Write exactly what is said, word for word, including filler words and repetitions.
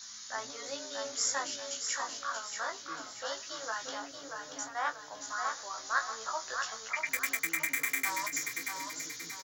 By using names such as Chong Herman, A P Raja, Snap, or Maya Muhammad, we hope to check